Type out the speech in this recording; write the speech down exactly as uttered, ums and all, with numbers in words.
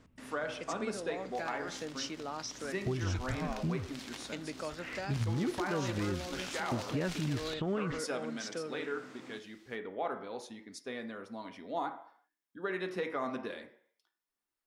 Fresh, it's unmistakable been a long time since she last to it. And because of that, muitas vezes porque as lições seven minutes later, because you pay the water bill so you can stay in there as long as you want, you're ready to take on the day.